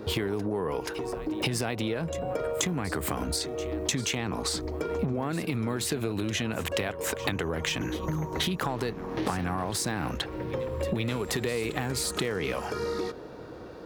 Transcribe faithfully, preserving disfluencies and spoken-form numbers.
hear the world. His idea? Two microphones, two channels, one immersive illusion of depth and direction. He called it binaural sound. We know it today as stereo.